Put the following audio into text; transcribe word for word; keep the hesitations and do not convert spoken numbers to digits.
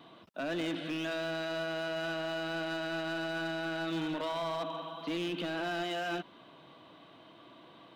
ألف لام را تلك آيات